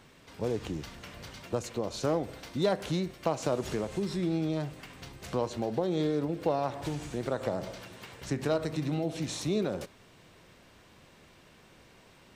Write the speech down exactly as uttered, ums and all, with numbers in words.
Olha aqui, da situação. E aqui passaram pela cozinha, próximo ao banheiro, um quarto. Vem para cá. Se trata aqui de uma oficina